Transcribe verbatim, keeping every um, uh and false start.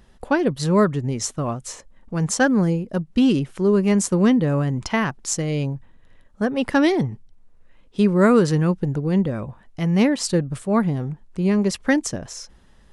quite absorbed in these thoughts, when suddenly a bee flew against the window and tapped, saying, "Let me come in." He rose and opened the window, and there stood before him the youngest princess.